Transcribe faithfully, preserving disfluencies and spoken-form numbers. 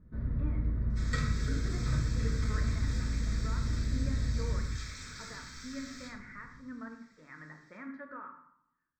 About Tia Sam hatching a money scam and that Sam took off.